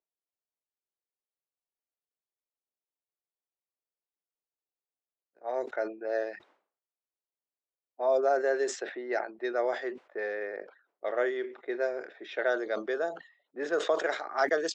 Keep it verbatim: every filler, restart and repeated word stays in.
آه كان آه لأ، لأ لسه في عندنا واحد قريب كده في الشارع اللي جنبنا، نزل فترة ح عجل